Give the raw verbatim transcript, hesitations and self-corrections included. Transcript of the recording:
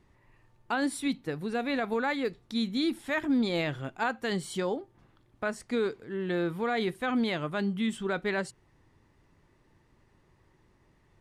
Ensuite, vous avez la volaille qui dit fermière. Attention, parce que le volaille fermière vendu sous l'appellation